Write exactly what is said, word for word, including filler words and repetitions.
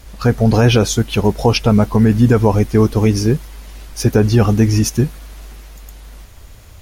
Répondrai-je à ceux qui reprochent à ma comédie d'avoir été autorisée, c'est-à-dire d'exister?